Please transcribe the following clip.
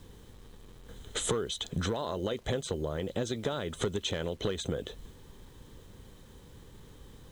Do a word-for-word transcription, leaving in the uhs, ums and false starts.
First, draw a light pencil line as a guide for the channel placement.